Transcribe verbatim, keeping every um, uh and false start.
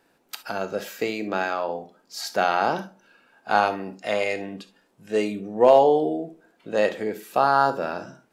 uh, the female star, um, and the role that her father